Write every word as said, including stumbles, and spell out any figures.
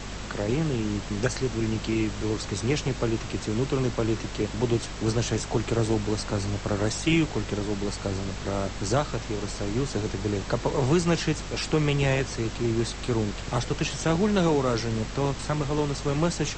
країни, і дослідники білоруської знешньої політики ці внутрішньої політики будуть визначати, скільки разів було сказано про Росію, скільки разів було сказано про Захід, Євросоюз і так далі. Каб визначити, що міняється, які є кірунки. А що тичиться агульного ураження, то саме головний свій меседж